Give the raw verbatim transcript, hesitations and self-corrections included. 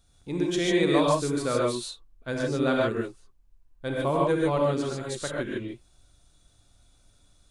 In the chain they lost themselves as in a labyrinth, and found their partners unexpectedly.